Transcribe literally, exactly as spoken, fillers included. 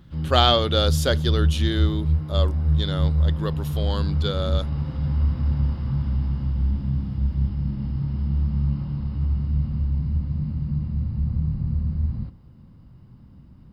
proud uh, secular Jew. Uh, you know, I grew up Reformed. Uh,